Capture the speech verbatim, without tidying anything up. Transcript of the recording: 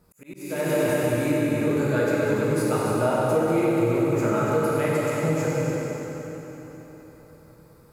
Freestyle कुस्तीगीर विरोधकाची धरून स्टांसला चडये दोन क्षणांतच मॅच जिखूंक शकता.